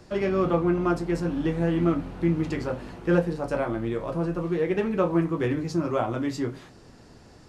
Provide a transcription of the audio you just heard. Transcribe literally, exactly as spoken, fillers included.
पालिकाको डकुमेन्टमा चाहिँ के छ लेखाइमा प्रिन्ट मिस्टेक छ त्यसलाई फेरि सच्याएर हाल्न मिल्यो अथवा चाहिँ तपाईको एकाडेमिक डकुमेन्टको भेरिफिकेसनहरु हाल्न बिर्सियो